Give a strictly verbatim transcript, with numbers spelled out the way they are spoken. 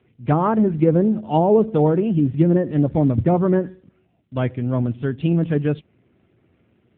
God has given all authority. He's given it in the form of government, like in Romans thirteen, which I just